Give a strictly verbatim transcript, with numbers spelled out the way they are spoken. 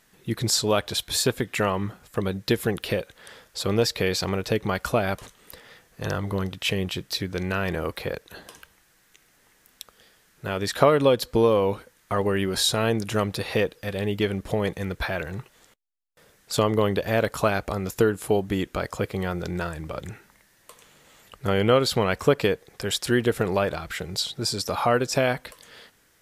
you can select a specific drum from a different kit. So in this case, I'm going to take my clap and I'm going to change it to the nine oh kit. Now these colored lights below are where you assign the drum to hit at any given point in the pattern. So I'm going to add a clap on the third full beat by clicking on the nine button. Now you'll notice when I click it, there's three different light options. This is the heart attack,